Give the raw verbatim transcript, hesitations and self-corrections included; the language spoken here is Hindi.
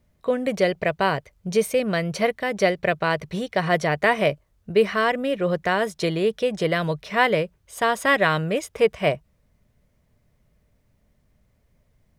कुंड जलप्रपात, जिसे मंझर का जलप्रपात भी कहा जाता है, बिहार में रोहतास जिले के जिला मुख्यालय सासाराम में स्थित है।